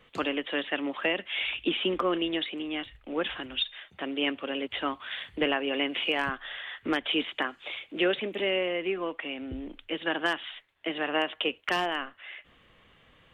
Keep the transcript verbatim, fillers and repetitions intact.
por el hecho de ser mujer, y cinco niños y niñas huérfanos también por el hecho de la violencia machista. Yo siempre digo que es verdad, es verdad que cada